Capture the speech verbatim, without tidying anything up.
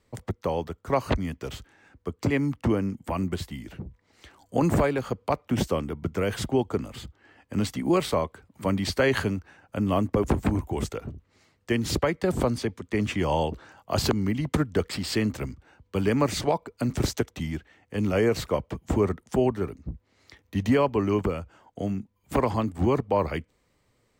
of betaalde kragmeters beklemtoon wanbestuur. Onveilige padtoestande bedreig skoolkinders en is die oorsaak van die styging in landbouvervoerkoste. Ten spyte van sy potensiaal as 'n mielieproduksiesentrum, belemmer swak infrastruktuur en leierskap voor vordering. Die D A beloof om verantwoordbaarheid